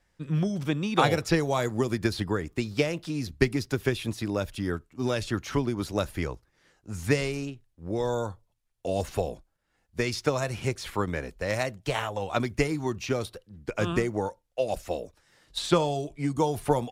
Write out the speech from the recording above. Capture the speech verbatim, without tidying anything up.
move the needle. I got to tell you why I really disagree. The Yankees' biggest deficiency last year, last year truly was left field. They were awful. They still had Hicks for a minute. They had Gallo. I mean, they were just, uh, mm-hmm. they were awful. So you go from